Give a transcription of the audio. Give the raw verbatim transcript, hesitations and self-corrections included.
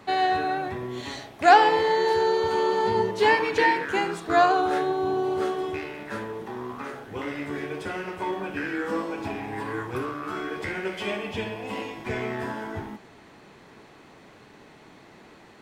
Grow, Jenny Jenkins, grow. Will you read a turnip for my dear, oh my dear? Will you read a turnip, Jenny Jenkins?